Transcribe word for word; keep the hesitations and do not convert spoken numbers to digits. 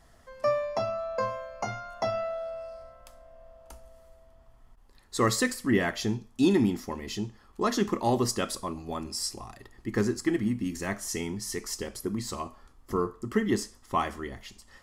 So our sixth reaction, enamine formation, we'll actually put all the steps on one slide because it's going to be the exact same six steps that we saw for the previous five reactions.